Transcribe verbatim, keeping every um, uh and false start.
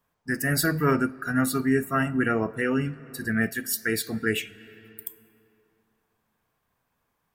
The tensor product can also be defined without appealing to the metric space completion.